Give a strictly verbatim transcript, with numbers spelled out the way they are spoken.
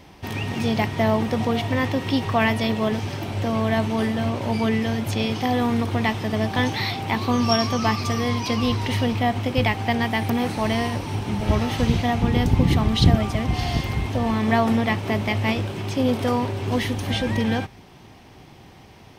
যে ডাক্তারবাবু তো বসবে না, তো কী করা যায় বলো। তো ওরা বললো ও বললো যে তাহলে অন্য কোনো ডাক্তার দেবে, কারণ এখন বলো তো বাচ্চাদের যদি একটু শরীর খারাপ থেকে ডাক্তার না দেখানো হয় পরে বড়ো শরীর খারাপ হলে খুব সমস্যা হয়ে যাবে। তো আমরা অন্য ডাক্তার দেখাই, তিনি তো ওষুধ ফষুধ দিল।